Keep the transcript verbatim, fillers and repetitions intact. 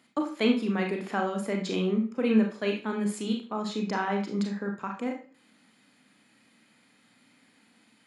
"Oh, thank you, my good fellow," said Jane, putting the plate on the seat while she dived into her pocket.